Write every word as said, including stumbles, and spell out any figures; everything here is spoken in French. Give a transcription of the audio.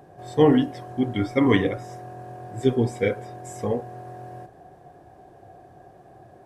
cent huit route de Samoyas, zéro sept, cent